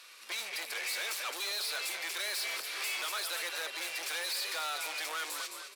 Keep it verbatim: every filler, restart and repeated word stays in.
vint-i-tres, eh? Avui és vint-i-tres de maig d'aquest vint-i-tres que continuem